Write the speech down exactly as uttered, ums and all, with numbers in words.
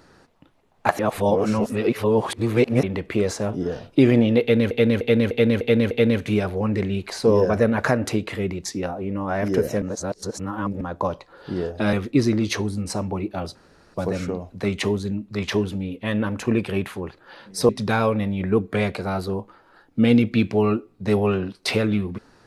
I think I thought no, if we in the P S L, yeah. even in the N F, N F, N F, N F, N F, N F D, I've won the league. So, yeah. but then I can't take credit. Yeah, you know, I have yeah. to thank that. Now, my God, yeah. I've easily chosen somebody else, but For then sure. they chosen they chose me, and I'm truly grateful. Yeah. So, down and you look back, Razo, many people they will tell you.